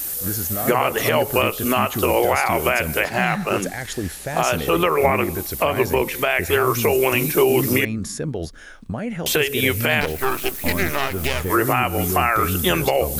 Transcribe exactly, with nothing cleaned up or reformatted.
This is not God help us not to allow that to happen. It's actually fascinating. Uh, so there are a lot of other books back there, soul winning tools. Symbols might help say to you pastors, if you do not get revival fires in bulk,